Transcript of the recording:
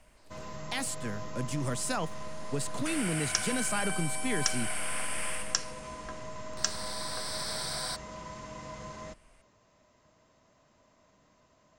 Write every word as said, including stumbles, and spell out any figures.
Esther, a Jew herself, was queen when this genocidal conspiracy